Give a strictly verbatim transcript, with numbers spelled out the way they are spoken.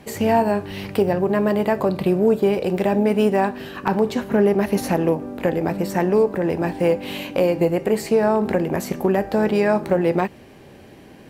deseada, que de alguna manera contribuye en gran medida a muchos problemas de salud, problemas de salud, problemas de, eh, de depresión, problemas circulatorios, problemas